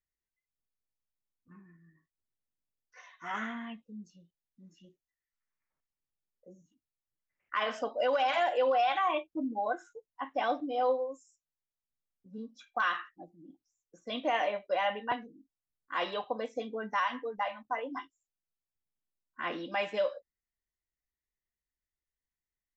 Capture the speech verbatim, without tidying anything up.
Hum. Ah, entendi, entendi, entendi. Ah, eu sou, eu era, eu era ectomorfo até os meus vinte e quatro, mais ou menos. Eu sempre era, eu era bem magrinha. Aí eu comecei a engordar, engordar e não parei mais. Aí, mas eu,